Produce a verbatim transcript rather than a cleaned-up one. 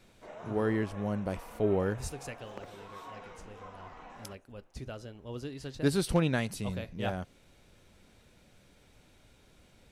Warriors won by four. This looks like a like later, like it's later now. In like what two thousand? What was it? You said this is twenty nineteen. Okay. Yeah. yeah.